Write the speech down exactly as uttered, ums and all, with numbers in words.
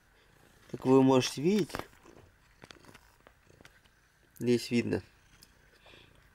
Как вы можете видеть, здесь видно